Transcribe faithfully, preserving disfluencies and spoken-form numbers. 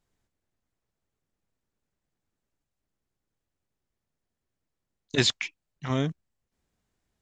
Est-ce que... Ouais.